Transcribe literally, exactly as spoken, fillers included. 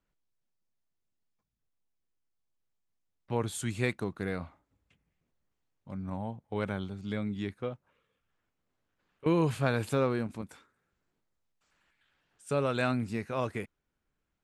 Por Suijeco, creo. ¿O no? ¿O era el León Gieco? Uf, vale, solo voy un punto. Solo León Gieco. Ok.